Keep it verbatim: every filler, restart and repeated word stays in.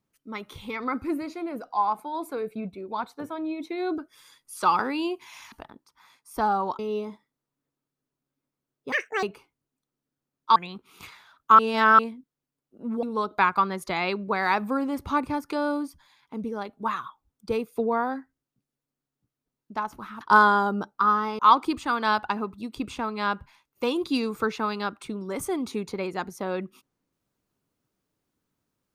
my camera position is awful, so if you do watch this on YouTube, sorry. So I, yeah, like, I will look back on this day, wherever this podcast goes, and be like, wow, day four, that's what happened. Um, I, I'll keep showing up. I hope you keep showing up. Thank you for showing up to listen to today's episode.